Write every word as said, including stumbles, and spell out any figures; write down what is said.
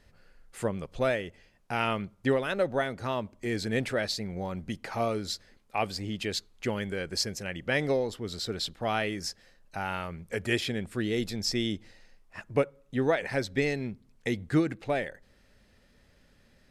from the play. Um, the Orlando Brown comp is an interesting one because obviously he just joined the, the Cincinnati Bengals, was a sort of surprise um, addition in free agency. But you're right, has been a good player.